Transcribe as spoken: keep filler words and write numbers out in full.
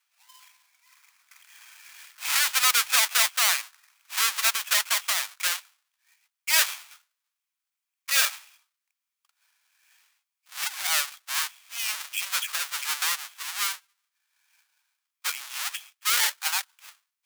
Here's another telltale sign. Here's another telltale sign, okay? If, if you have received Jesus Christ as your Lord and Savior, but you still act